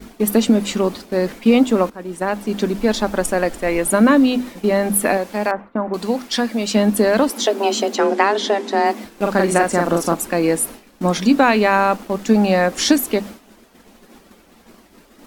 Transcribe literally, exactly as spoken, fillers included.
Jesteśmy wśród tych pięciu lokalizacji, czyli pierwsza preselekcja jest za nami, więc teraz w ciągu dwóch, trzech miesięcy rozstrzygnie się ciąg dalszy, czy lokalizacja wrocławska jest możliwa. Ja poczynię wszystkie